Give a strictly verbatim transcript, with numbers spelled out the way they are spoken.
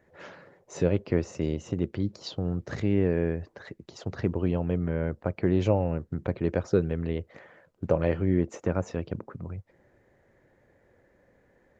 C'est vrai que c'est c'est des pays qui sont très, heu, très qui sont très bruyants, même, heu, pas que les gens, hein, pas que les personnes, même les dans la rue et cetera, c'est vrai qu'il y a beaucoup de bruit.